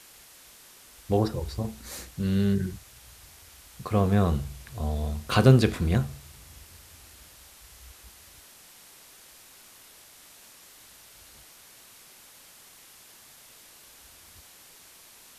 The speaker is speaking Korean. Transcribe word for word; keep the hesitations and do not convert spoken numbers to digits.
먹을 수 없어? 음, 그러면, 어, 가전제품이야?